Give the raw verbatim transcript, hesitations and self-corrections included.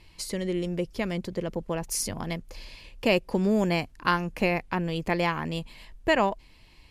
questione dell'invecchiamento della popolazione, che è comune anche a noi italiani, però